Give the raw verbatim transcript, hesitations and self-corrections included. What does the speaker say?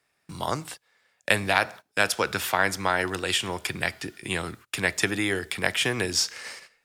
month. And that that's what defines my relational connect, you know, connectivity or connection is